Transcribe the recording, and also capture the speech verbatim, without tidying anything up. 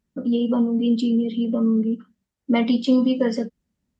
यही बनूंगी, इंजीनियर ही बनूंगी। मैं टीचिंग भी कर सकती